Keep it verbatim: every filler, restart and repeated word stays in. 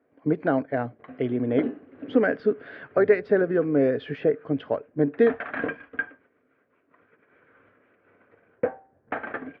Mit navn er Ali Minal, som altid, og i dag taler vi om uh, social kontrol. Men det